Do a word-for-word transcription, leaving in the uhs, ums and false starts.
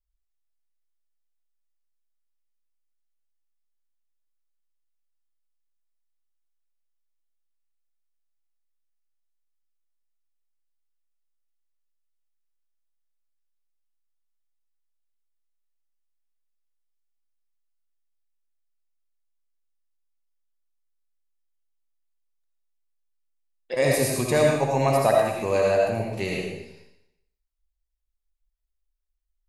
Eh, se escucha un poco más táctico, ¿verdad? Como que